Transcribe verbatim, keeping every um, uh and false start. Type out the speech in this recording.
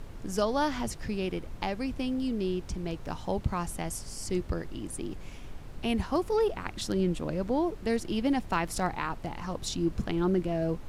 Zola has created everything you need to make the whole process super easy and hopefully actually enjoyable. There's even a five-star app that helps you plan on the go,